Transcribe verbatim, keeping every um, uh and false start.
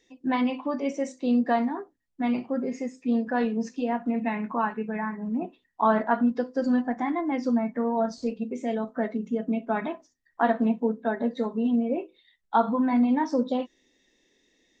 मैंने खुद इस स्कीम का ना मैंने खुद इस स्कीम का यूज किया अपने ब्रांड को आगे बढ़ाने में। और अभी तक तो तुम्हें पता है ना, मैं जोमेटो और स्विगी पे सेल ऑफ कर रही थी अपने प्रोडक्ट्स और अपने फूड प्रोडक्ट जो भी है मेरे। अब मैंने ना सोचा है